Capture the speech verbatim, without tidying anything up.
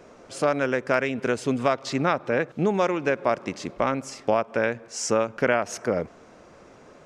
persoanele care intră sunt vaccinate, numărul de participanți poate să crească.